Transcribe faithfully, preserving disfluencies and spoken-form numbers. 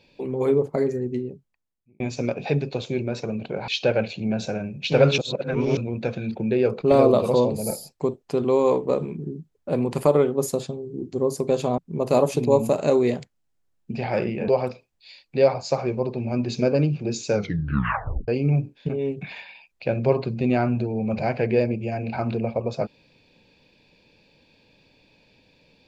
الموهبة في حاجة زي دي يعني. مثلا تحب التصوير مثلا تشتغل فيه مثلا، اشتغلت شغلانه عموما وانت في الكليه وكده لا لا والدراسه ولا لا؟ خالص، كنت اللي هو ب- متفرغ بس عشان الدراسة وكده، عشان ما تعرفش توفق مم. قوي يعني. دي حقيقه. واحد ليا واحد صاحبي برضه مهندس مدني لسه في بينه، مم. كان برضه الدنيا عنده مدعكه جامد يعني، الحمد لله خلص على